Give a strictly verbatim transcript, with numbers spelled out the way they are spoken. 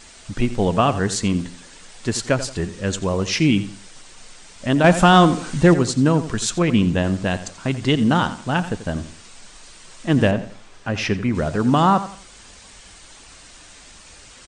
The people about her seemed disgusted as well as she, and I found there was no persuading them that I did not laugh at them, and that I should be rather mobbed.